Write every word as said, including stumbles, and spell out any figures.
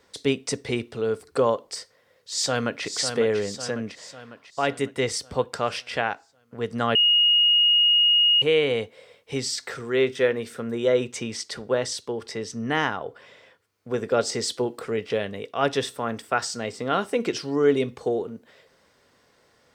speak to people who've got so much experience. So much, so and much, so much, so I did this so podcast so chat with Nigel. Hear his career journey from the eighties to where sport is now with regards to his sport career journey, I just find fascinating. I think it's really important